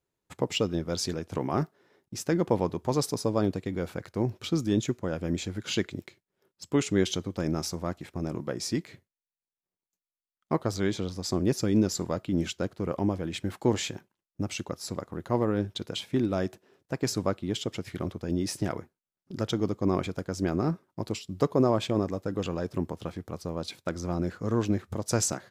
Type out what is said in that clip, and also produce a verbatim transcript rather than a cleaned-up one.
w poprzedniej wersji Lightrooma i z tego powodu po zastosowaniu takiego efektu przy zdjęciu pojawia mi się wykrzyknik. Spójrzmy jeszcze tutaj na suwaki w panelu Basic. Okazuje się, że to są nieco inne suwaki niż te, które omawialiśmy w kursie. Na przykład suwak Recovery czy też Fill Light. Takie suwaki jeszcze przed chwilą tutaj nie istniały. Dlaczego dokonała się taka zmiana? Otóż dokonała się ona dlatego, że Lightroom potrafi pracować w tak zwanych różnych procesach.